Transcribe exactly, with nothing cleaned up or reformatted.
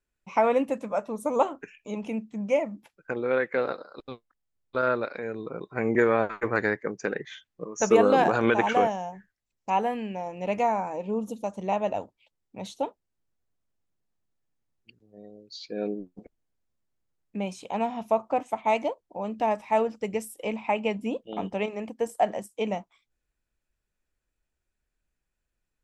حاول انت تبقى توصل لها، يمكن تتجاب. خلي بالك أنا- لا لا، يلا يلا هنجيبها هنجيبها كده كده متقلقيش، طب بس ب- يلا بهمدك شوية. تعالى، تعالى ن- نراجع الرولز بتاعت اللعبة الأول. ماشي؟ ماشي يلا. ماشي، انا هفكر في حاجة وانت هتحاول تجس ايه الحاجة دي عن مم. طريق ان انت تسأل اسئلة